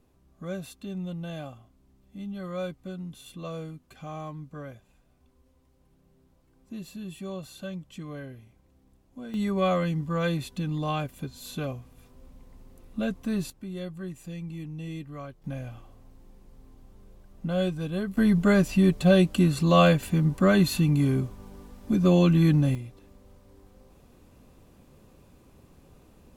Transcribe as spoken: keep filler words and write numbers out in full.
Rest in the now, in your open, slow, calm breath. This is your sanctuary, where you are embraced in life itself. Let this be everything you need right now. Know that every breath you take is life embracing you with all you need.